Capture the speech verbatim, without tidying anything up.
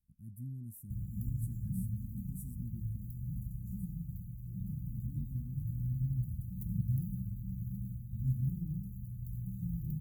I do want to say, I will say this. This is going to be a part of the podcast. Um, Finding Pro.